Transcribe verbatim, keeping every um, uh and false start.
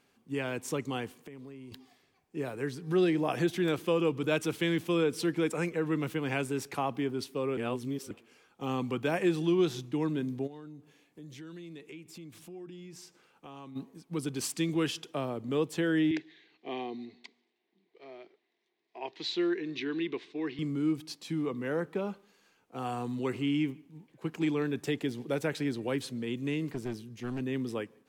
Yeah, it's like my family. Yeah, there's really a lot of history in that photo, but that's a family photo that circulates. I think everybody in my family has this copy of this photo. It tells me. Um, but that is Louis Dorman, born in Germany in the eighteen forties. Um, was a distinguished uh, military um, uh, officer in Germany before he moved to America, um, where he quickly learned to take his, that's actually his wife's maiden name, because his German name was like